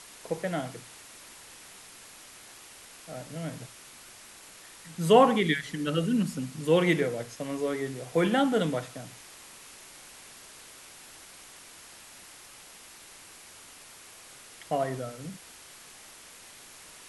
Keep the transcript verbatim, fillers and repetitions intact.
Kopenhag. Aynen öyle. Zor geliyor şimdi. Hazır mısın? Zor geliyor bak. Sana zor geliyor. Hollanda'nın başkenti. Hayır abi.